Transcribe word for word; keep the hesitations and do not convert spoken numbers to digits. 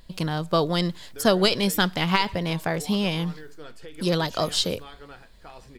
of, but when to witness something happening firsthand, you're like, oh shit,